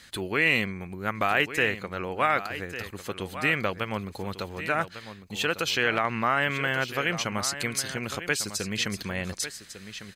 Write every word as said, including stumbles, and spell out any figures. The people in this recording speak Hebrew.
פיטורים, גם בהייטק, אבל לא רק, ותחלופות עובדים בהרבה מאוד מקומות עבודה, נשאלת השאלה מה הם הדברים שהמעסיקים צריכים לחפש אצל מי שמתמיין אצלם.